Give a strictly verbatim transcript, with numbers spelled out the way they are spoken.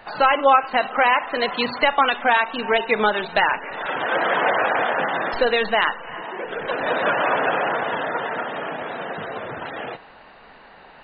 Sidewalks have cracks, and if you step on a crack, you break your mother's back. So there's that.